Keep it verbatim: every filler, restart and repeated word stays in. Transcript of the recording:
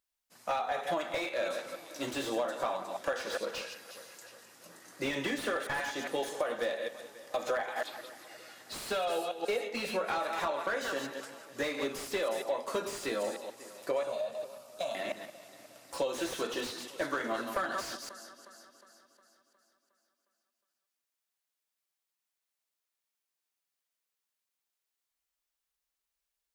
Uh, at point eight oh, into the water column, pressure switch. The inducer actually pulls quite a bit of draft. So if these were out of calibration, they would still, or could still, go ahead and close the switches and bring on the furnace.